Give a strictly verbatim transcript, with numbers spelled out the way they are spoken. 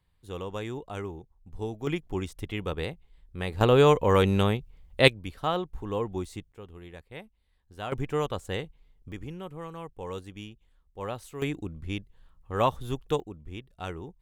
জলবায়ু আৰু ভৌগোলিক পৰিস্থিতিৰ বাবে মেঘালয়ৰ অৰণ্যই এক বিশাল ফুলৰ বৈচিত্ৰ্য ধৰি ৰাখে, যাৰ ভিতৰত আছে বিভিন্ন ধৰণৰ পৰজীৱী, পৰাশ্ৰয়ী উদ্ভিদ, ৰসযুক্ত উদ্ভিদ আৰু